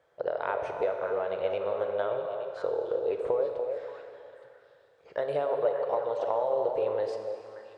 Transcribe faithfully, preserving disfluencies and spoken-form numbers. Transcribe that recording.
The app should be up and running any moment now, so we'll wait for it. And you have like almost all the famous